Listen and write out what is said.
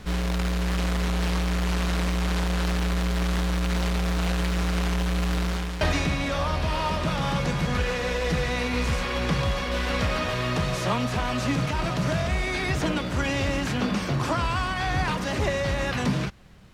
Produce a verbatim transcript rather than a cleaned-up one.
Sometimes you gotta praise in the prison, cry out to heaven.